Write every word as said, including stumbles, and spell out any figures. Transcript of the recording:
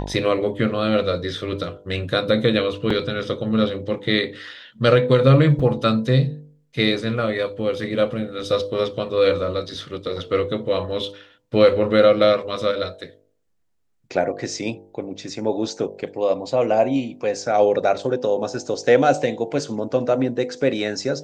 sino algo que uno de verdad disfruta. Me encanta que hayamos podido tener esta conversación porque me recuerda lo importante que es en la vida poder seguir aprendiendo esas cosas cuando de verdad las disfrutas. Espero que podamos poder volver a hablar más adelante. Claro que sí, con muchísimo gusto que podamos hablar y pues abordar sobre todo más estos temas. Tengo pues un montón también de experiencias